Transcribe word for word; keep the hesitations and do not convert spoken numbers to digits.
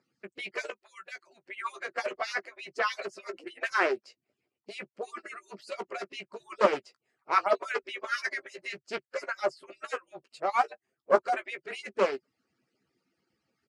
Particle बोर्डक उपयोग करबाक विचार सँ घृणा अछि। ई पूर्ण रूप सँ प्रतिकूल अछि आ हमर दिमाग में जे चिक्कन आ सुन्नर रूप छल ओकर विपरीत अछि।